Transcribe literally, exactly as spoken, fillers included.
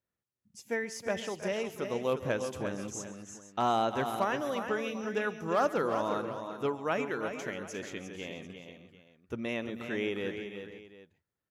It's a very special day for the Lopez twins. Uh, they're finally bringing their brother on, the writer of Transition Game, the man who created